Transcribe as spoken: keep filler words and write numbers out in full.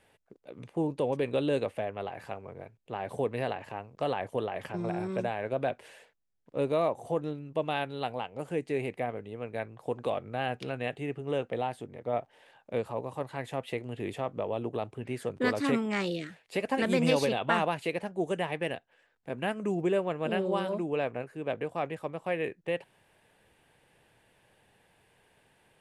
พูดตรงๆว่าเบนก็เลิกกับแฟนมาหลายครั้งเหมือนกันหลายคนไม่ใช่หลายครั้งก็หลายคนหลายครั้อืงแหละก็ได้มแล้วก็แบบเออก็คนประมาณหลังๆก็เคยเจอเหตุการณ์แบบนี้เหมือนกันคนก่อนหน้าแล้วเนี้ยที่เพิ่งเลิกไปล่าสุดเนี่ยก็เออเขาก็ค่อนข้างชอบเช็คมือถือชอบแบบว่าลุกล้ำพื้นที่ส่วนตัวแล้วเราเช็คทำไงอ่ะเช็คกระทั่งแล้วเบนอีเมลไปได้เช็คป่ะน่ะบ้าป่ะเช็คกระทั่ง Google Drive ไปน่ะแบบนั่งดูไปเรื่องวันมาโนั่งว่างดูหอะไรแบบนั้นคือแบบด้วยความที่เขาไม่ค่อยได้